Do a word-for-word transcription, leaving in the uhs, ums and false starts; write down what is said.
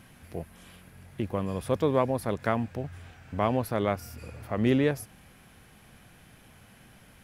Y cuando nosotros vamos al campo, vamos a las familias